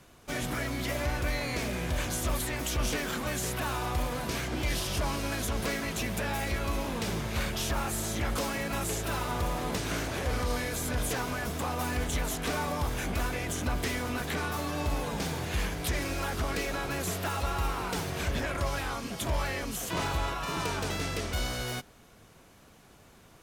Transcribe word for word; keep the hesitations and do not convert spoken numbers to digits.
Без прем'єри зовсім чужих вистав, ніщо не зупинить ідею, час якої настав. Герої серцями палають яскраво, навіть напів накалу. Ти на коліна не стала, героям твоїм слава.